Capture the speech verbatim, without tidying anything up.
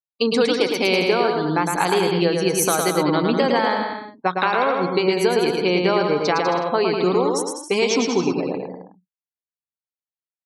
اینطوری که تعدادی مسئله ریاضی ساده به اونا میدادن و قرار بود به ازای تعداد جوابهای درست بهشون پولی بدن.